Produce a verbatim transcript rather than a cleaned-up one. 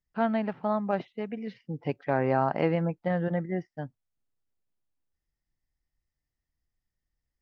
Karnıyla falan başlayabilirsin tekrar ya. Ev yemeklerine dönebilirsin.